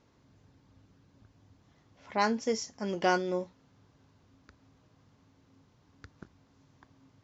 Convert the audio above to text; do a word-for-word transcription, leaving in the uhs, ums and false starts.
франсис нганну